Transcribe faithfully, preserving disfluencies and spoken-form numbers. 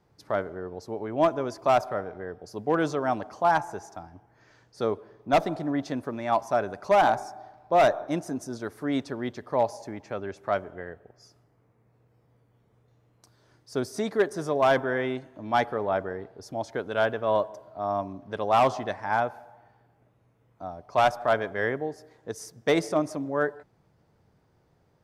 It's private variable. So what we want, though, is class private variable. So the border is around the class this time. So nothing can reach in from the outside of the class, but instances are free to reach across to each other's private variables. So Secrets is a library, a micro library, a small script that I developed um, that allows you to have uh, class private variables. It's based on some work